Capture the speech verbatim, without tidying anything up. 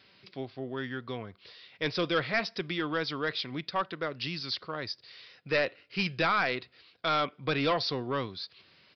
For, for where you're going. And so there has to be a resurrection. We talked about Jesus Christ, that he died, uh, but he also rose.